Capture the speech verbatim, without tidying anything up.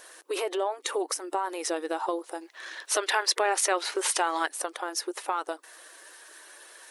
We had long talks in Barney's over the whole thing, sometimes by ourselves with Starlight, sometimes with Father.